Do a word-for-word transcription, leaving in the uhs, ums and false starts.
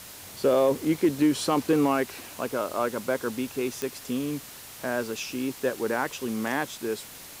So you could do something like like a like a Becker B K sixteen has a sheath that would actually match this